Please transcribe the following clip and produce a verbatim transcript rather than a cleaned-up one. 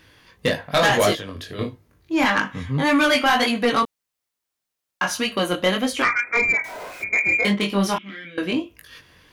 Yeah, I like watching it. them too. Yeah, mm-hmm. and I'm really glad that you've been open. Last week was a bit of a struggle. I didn't think it was a horror movie.